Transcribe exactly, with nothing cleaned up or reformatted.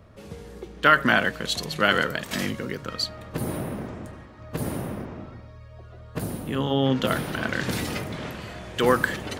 Dark matter crystals. Right, right, right. I need to go get those. The old dark matter. Dork.